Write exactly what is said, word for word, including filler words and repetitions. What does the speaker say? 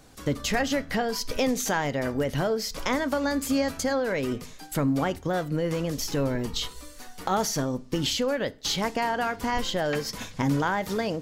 The Treasure Coast Insider with host Anna Valencia Tillery from White Glove Moving and Storage. Also, be sure to check out our past shows and live links